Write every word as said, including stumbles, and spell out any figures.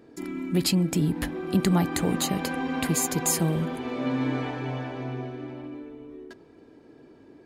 reaching deep into my tortured, twisted soul.